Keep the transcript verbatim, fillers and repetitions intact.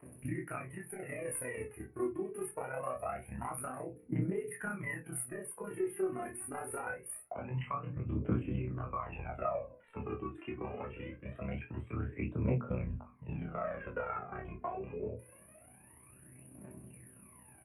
Glicadia refere produtos para lavagem nasal e medicamentos descongestionantes nasais. Quando a gente fala em produtos de lavagem nasal, são produtos que vão agir principalmente pelo seu efeito mecânico. Ele vai ajudar a limpar o muco,